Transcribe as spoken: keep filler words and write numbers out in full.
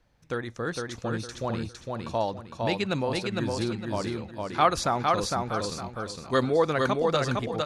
thirty-first, twenty twenty, twenty called, called Making the Most making of the Your Zoom audio. audio. How to sound how close to sound and personal. personal. We're more than a We're couple dozen people